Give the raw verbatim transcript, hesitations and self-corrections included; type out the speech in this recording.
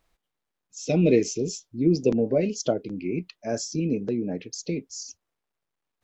Some races use the mobile starting gate as seen in the United States.